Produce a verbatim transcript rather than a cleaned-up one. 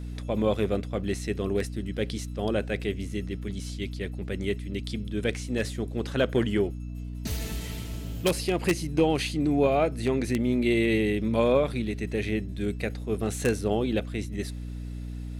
Trois morts et vingt-trois blessés dans l'ouest du Pakistan. L'attaque a visé des policiers qui accompagnaient une équipe de vaccination contre la polio. L'ancien président chinois Jiang Zemin est mort. Il était âgé de quatre-vingt-seize ans. Il a présidé